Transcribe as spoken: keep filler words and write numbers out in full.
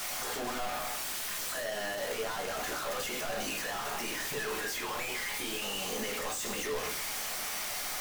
una eh, e hai anche la capacità di crearti delle occasioni in, nei prossimi giorni.